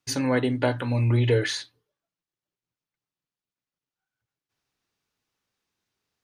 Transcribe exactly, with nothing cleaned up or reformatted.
nationwide impact among readers.